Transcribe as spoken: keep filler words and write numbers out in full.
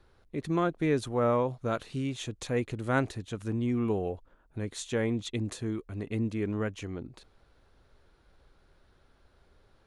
It might be as well that he should take advantage of the new law and exchange into an Indian regiment.